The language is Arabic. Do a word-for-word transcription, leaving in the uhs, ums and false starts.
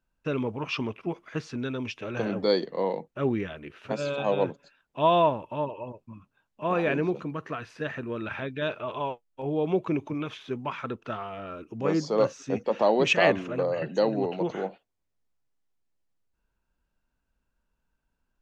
انا لما بروحش مطروح بحس ان انا مشتاق انت لها قوي متضايق، اه. قوي يعني. ف حاسس في حاجه غلط. اه اه اه اه ده اه يعني حقيقي. ممكن بطلع الساحل ولا حاجه. اه آه، هو ممكن يكون نفس البحر بتاع الأبيض بس لا، بس. انت مش اتعودت على عارف، انا بحس ان الجو مطروح. مطروح.